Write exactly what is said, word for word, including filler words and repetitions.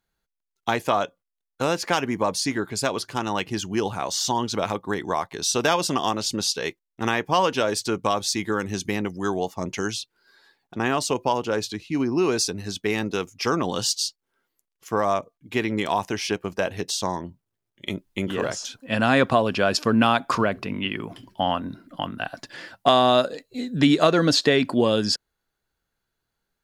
I thought, oh, that's got to be Bob Seger, because that was kind of like his wheelhouse, songs about how great rock is. So that was an honest mistake. And I apologize to Bob Seger and his band of werewolf hunters. And I also apologize to Huey Lewis and his band of journalists for uh, getting the authorship of that hit song in- incorrect. Yes. And I apologize for not correcting you on on that. Uh, the other mistake was